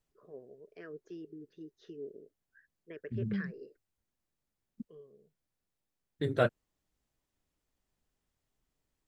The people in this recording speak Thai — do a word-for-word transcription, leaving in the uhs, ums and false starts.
ของ แอล จี บี ที คิว ในประเทศไทยอืมซึ่งตอน